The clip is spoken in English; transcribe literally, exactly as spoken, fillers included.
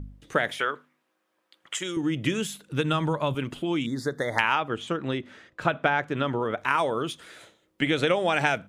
pressure to reduce the number of employees that they have, or certainly cut back the number of hours, because they don't want to have